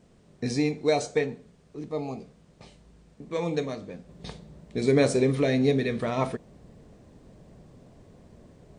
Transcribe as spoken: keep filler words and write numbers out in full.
You see, we have spent a little money. A little money them has spent. That's why I say them flying here, me them from Africa.